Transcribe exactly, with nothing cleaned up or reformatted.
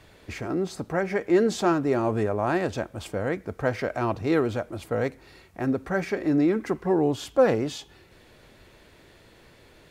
The pressure inside the alveoli is atmospheric, the pressure out here is atmospheric, and the pressure in the intrapleural space